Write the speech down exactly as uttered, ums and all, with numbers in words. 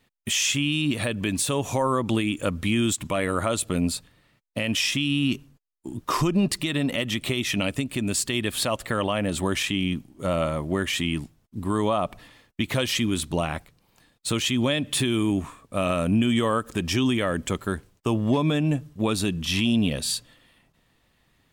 she had been so horribly abused by her husbands, and she couldn't get an education, I think in the state of South Carolina is where she uh, where she grew up, because she was black. So she went to uh, New York. The Juilliard took her. The woman was a genius.